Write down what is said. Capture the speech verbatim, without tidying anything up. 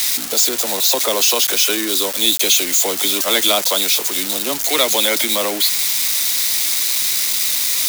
Beszéltem a Szakállas Saskesejű, ez a négy-kesejű faj közül a leglátványosabb, hogy úgy mondjam. Korábban eltűnt már a húsz.